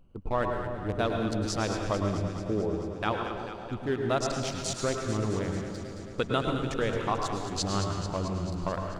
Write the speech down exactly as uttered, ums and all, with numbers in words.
departed, without losing sight of Carlina, for, doubtless, he feared lest he should strike him unaware. But nothing betrayed hostile design on Carlina's part.